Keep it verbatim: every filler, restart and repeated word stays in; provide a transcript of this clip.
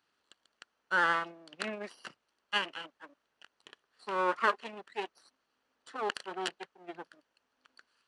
um, youth, and, and, and. So how can you create tools for those different users?